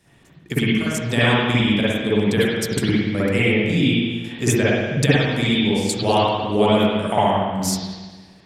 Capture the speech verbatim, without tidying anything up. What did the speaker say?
If you press down B, that's the only difference between like A and B, is that down B will swap one of your arms